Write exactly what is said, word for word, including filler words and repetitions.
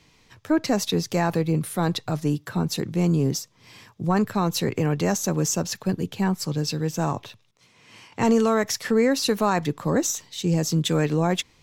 Protesters gathered in front of the concert venues. One concert in Odessa was subsequently canceled as a result. Annie Lorek's career survived, of course. She has enjoyed large